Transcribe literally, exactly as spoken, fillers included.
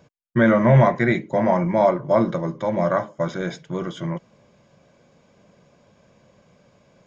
Meil on oma kirik omal maal valdavalt oma rahva seest võrsunud.